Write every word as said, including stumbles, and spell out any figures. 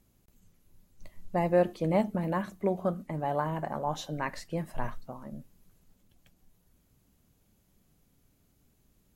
Wy wurkje net mei nachtploegen en wy lade en losse nachts gjin frachtweinen.